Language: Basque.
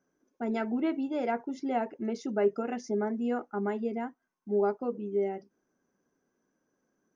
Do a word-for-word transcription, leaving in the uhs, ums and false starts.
Baina gure bide-erakusleak mezu baikorraz eman dio amaiera Mugako Bideari.